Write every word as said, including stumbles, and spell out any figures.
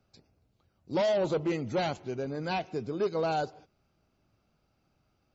Laws are being drafted and enacted to legalize